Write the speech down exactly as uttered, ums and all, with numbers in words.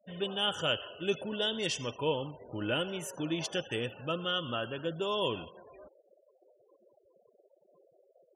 בנחת, לכולם יש מקום, כולם יזכו להשתתף במעמד הגדול.